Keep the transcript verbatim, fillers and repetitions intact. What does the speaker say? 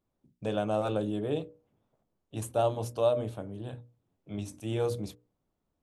De la nada la llevé y estábamos toda mi familia, mis tíos, mis